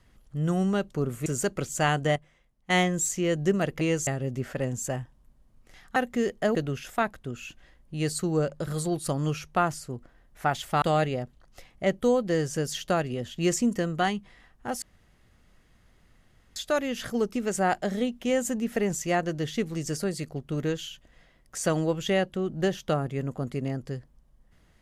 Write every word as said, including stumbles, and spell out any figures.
numa, por vezes apressada, ânsia de marcar a diferença. Marque a hora dos factos e a sua resolução no espaço faz falta à história, a todas as histórias e assim também às histórias relativas à riqueza diferenciada das civilizações e culturas que são o objeto da história no continente.